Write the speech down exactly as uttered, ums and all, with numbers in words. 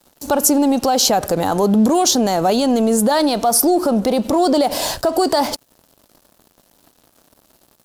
спортивными площадками. А вот брошенное военными здание, по слухам, перепродали какой-то